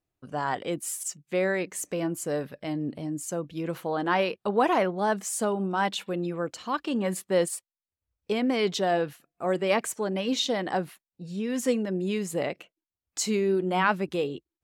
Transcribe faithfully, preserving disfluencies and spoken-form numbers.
that. It's very expansive and and so beautiful. And I what I love so much when you were talking is this image of, or the explanation of using the music to navigate